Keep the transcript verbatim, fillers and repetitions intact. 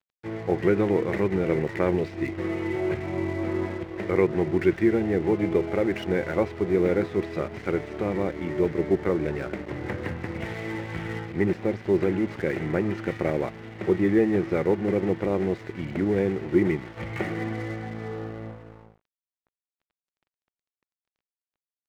Ogledalo rodne ravnopravnosti. Rodno budžetiranje vodi do pravične raspodjele resursa, sredstava i dobrog upravljanja. Ministarstvo za ljudska i manjinska prava, Odjeljenje za rodnu ravnopravnost i U N Women.